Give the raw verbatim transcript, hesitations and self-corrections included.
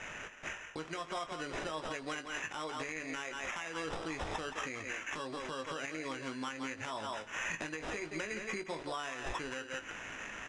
With no thought for themselves, they went out day and night, tirelessly searching for, for, for anyone who might need help. And they saved many people's lives through their